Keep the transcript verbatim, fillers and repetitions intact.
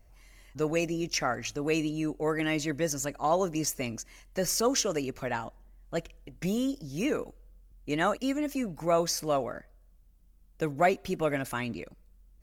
the way that you charge, the way that you organize your business, like all of these things, the social that you put out, like be you, you know, even if you grow slower, the right people are going to find you.